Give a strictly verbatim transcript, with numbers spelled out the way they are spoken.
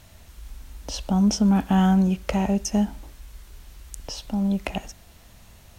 Span ze maar aan, je kuiten. Span je kuiten